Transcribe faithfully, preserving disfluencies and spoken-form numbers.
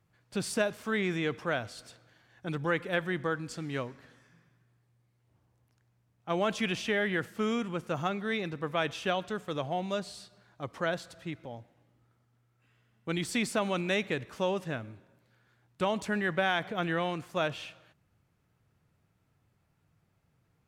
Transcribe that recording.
to set free the oppressed, and to break every burdensome yoke. I want you to share your food with the hungry and to provide shelter for the homeless, oppressed people. When you see someone naked, clothe him. Don't turn your back on your own flesh